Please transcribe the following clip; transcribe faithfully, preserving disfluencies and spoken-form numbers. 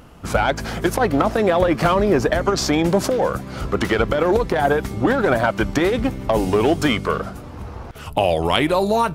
In fact, it's like nothing L A County has ever seen before. But to get a better look at it, we're going to have to dig a little deeper. All right, a lot